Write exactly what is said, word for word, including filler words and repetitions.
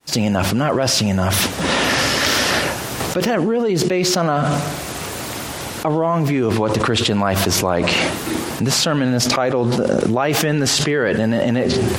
resting enough. I'm not resting enough. But that really is based on a a wrong view of what the Christian life is like. And this sermon is titled Life in the Spirit, and, and it